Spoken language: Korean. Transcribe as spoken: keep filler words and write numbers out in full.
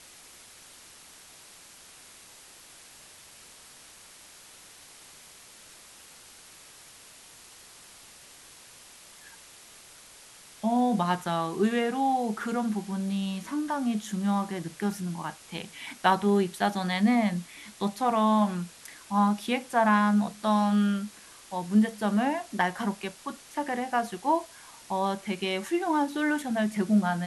어 맞아. 의외로 그런 부분이 상당히 중요하게 느껴지는 것 같아. 나도 입사 전에는 너처럼 아 기획자란 어떤 어 문제점을 날카롭게 포착을 해 가지고 어 되게 훌륭한 솔루션을 제공하는